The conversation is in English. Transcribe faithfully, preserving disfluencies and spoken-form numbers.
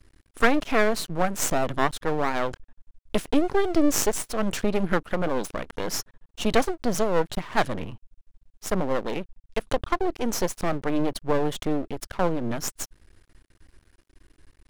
Frank Harris once said of Oscar Wilde, "If England insists on treating her criminals like this, she doesn't deserve to have any." Similarly, if the public insists on bringing its woes to its columnists,